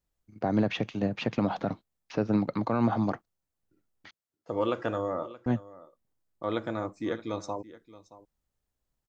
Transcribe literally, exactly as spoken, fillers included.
بعملها بشكل بشكل محترم، بالذات المك- المكرونه المحمره. طب اقول لك انا تمام. اقول لك انا في اكله صعبه.